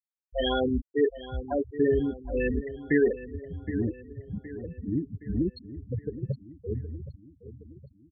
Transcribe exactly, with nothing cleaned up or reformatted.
and it has been in spirit.